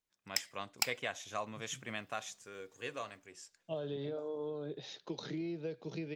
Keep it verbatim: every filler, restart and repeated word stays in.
Mas pronto, o que é que achas? Já alguma vez experimentaste corrida ou nem por isso? Olha, eu corrida, corrida